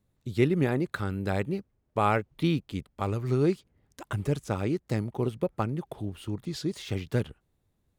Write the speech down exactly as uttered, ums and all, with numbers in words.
ییٚلہ میانہ خانٛدارنہ پارٹی کِتۍ پلو لٲگۍ تہٕ انٛدر ژایہ تٔمۍ کوٚرس بہٕ پننہ خوبصورتی سۭتۍ ششدر۔